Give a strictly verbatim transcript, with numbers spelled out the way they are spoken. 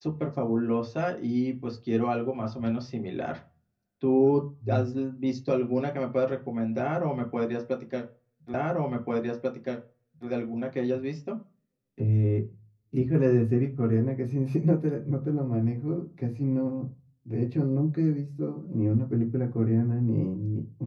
súper fabulosa y pues quiero algo más o menos similar. ¿Tú Mm. has visto alguna que me puedas recomendar o me podrías platicar o me podrías platicar de alguna que hayas visto? Eh, híjole, de serie coreana casi sí no te, no te lo manejo, casi no. De hecho, nunca he visto ni una película coreana ni